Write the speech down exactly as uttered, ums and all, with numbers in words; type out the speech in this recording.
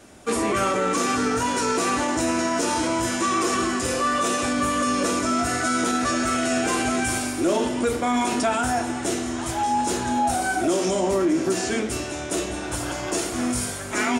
No clip-on tie, no morning pursuit. I'm